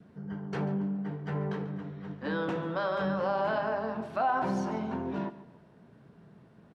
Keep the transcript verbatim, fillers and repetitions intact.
In my life I've seen